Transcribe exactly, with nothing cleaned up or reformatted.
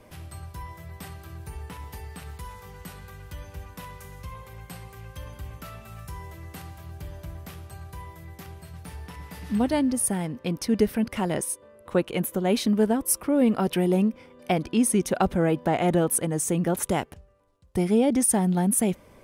Modern design in two different colors, quick installation without screwing or drilling, and easy to operate by adults in a single step. The rear design line safe.